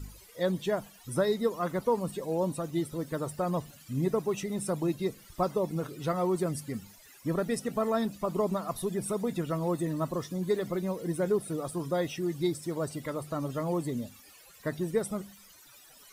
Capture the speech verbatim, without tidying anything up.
Энча заявил о готовности ООН содействовать Казахстану в недопущении событий, подобных Жаңаөзенским. Европейский парламент, подробно обсудив события в Жаңаөзене, на прошлой неделе принял резолюцию, осуждающую действия власти Казахстана в Жаңаөзене. Как известно,